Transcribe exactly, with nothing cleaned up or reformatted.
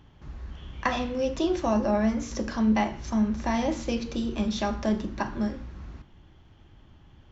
I am waiting for Laurance to come back from Fire Safety and Shelter Department